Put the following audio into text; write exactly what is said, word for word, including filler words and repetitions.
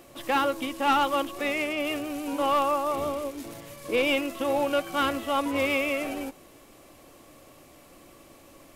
Skal gitaren spinner en tonekrans om hende.